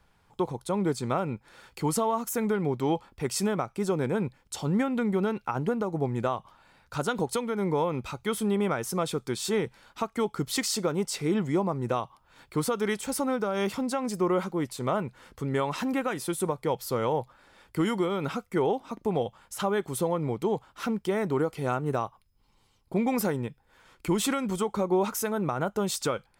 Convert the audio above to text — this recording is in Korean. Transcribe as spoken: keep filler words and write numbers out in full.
또 걱정되지만 교사와 학생들 모두 백신을 맞기 전에는 전면 등교는 안 된다고 봅니다. 가장 걱정되는 건 박 교수님이 말씀하셨듯이 학교 급식 시간이 제일 위험합니다. 교사들이 최선을 다해 현장 지도를 하고 있지만 분명 한계가 있을 수밖에 없어요. 교육은 학교, 학부모, 사회 구성원 모두 함께 노력해야 합니다. 공공사이 님, 교실은 부족하고 학생은 많았던 시절,